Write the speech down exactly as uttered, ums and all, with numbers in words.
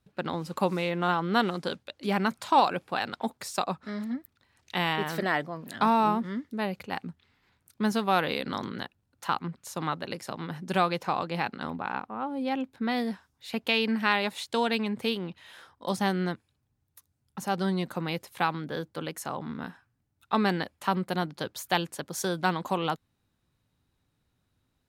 någon så kommer ju någon annan och typ gärna tar på en också. Mm. Eh, Lite för närgångna. Ja, mm. verkligen. Men så var det ju någon tant som hade liksom dragit tag i henne och bara, hjälp mig, checka in här, jag förstår ingenting. Och sen så hade hon ju kommit fram dit och liksom, ja men tanten hade typ ställt sig på sidan och kollat.